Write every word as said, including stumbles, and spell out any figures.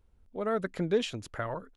What are the conditions, Power?